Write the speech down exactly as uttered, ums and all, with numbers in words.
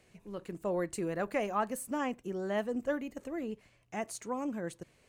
Looking forward to it. Okay, August ninth, eleven thirty to three at Stronghurst.